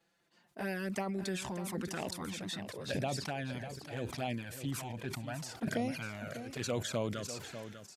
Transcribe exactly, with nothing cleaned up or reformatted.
Uh, daar moet dus gewoon voor betaald worden. Zo'n cent. En daar betaal je een heel kleine fee voor op dit moment. Okay. En, uh, okay. Het is ook zo dat